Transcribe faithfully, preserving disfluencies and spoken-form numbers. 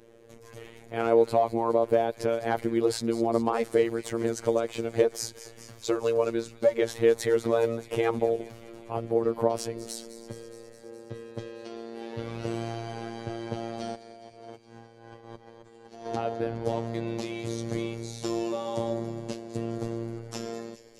And I will talk more about that uh, after we listen to one of my favorites from his collection of hits. Certainly one of his biggest hits. Here's Glen Campbell on Border Crossings. I've been walking these streets so long,